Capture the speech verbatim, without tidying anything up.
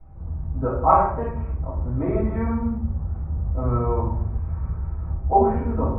the Arctic, alltså medium, uh, ocean,